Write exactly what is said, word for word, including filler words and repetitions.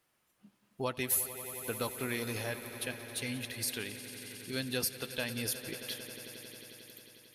What if the Doctor really had ch- changed history, even just the tiniest bit?